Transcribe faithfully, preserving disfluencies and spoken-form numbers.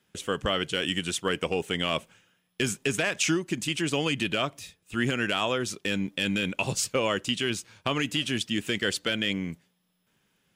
for a private jet, you could just write the whole thing off. Is is that true? Can teachers only deduct three hundred dollars? And, and then also, are teachers, how many teachers do you think are spending